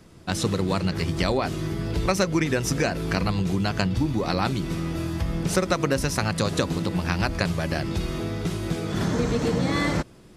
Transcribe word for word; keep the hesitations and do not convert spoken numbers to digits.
Bakso berwarna kehijauan, rasa gurih dan segar karena menggunakan bumbu alami, serta pedasnya sangat cocok untuk menghangatkan badan. Dibikinnya